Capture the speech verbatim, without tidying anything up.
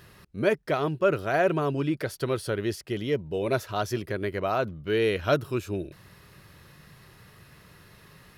میں کام پر غیر معمولی کسٹمر سروس کے لیے بونس حاصل کرنے کے بعد بے حد خوش ہوں۔